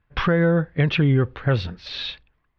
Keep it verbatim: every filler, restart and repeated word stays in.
prayer enter your presence.